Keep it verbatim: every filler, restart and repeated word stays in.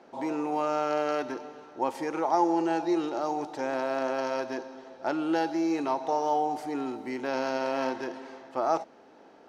بالواد وفرعون ذي الأوتاد الذين طغوا في البلاد فأخذوا